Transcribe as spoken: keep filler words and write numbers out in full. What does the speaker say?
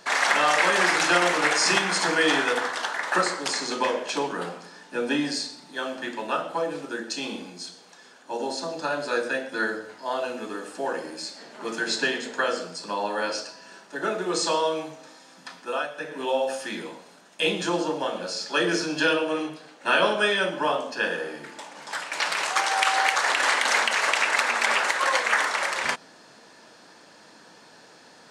Now, ladies and gentlemen, it seems to me that Christmas is about children, and these young people, not quite into their teens, although sometimes I think they're on into their forties with their stage presence and all the rest, they're going to do a song that I think we'll all feel. Angels Among Us. Ladies and gentlemen, Naomi and Bronte.